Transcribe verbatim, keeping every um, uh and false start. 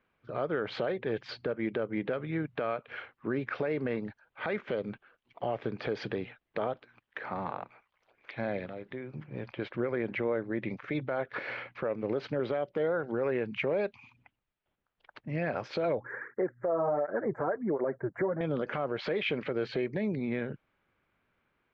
other site, it's w w w dot reclaiming dash authenticity dot com. Okay, and I do just really enjoy reading feedback from the listeners out there. Really enjoy it. Yeah, so if uh, anytime you would like to join in in the conversation for this evening, you